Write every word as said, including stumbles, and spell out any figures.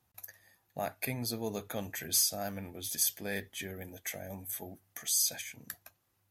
Like kings of other countries, Simon was displayed during the triumphal procession.